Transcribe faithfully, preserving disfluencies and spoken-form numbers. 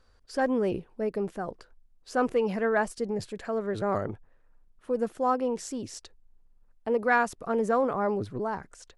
Suddenly, Wakem felt something had arrested Mister Tulliver's arm, for the flogging ceased, and the grasp on his own arm was relaxed.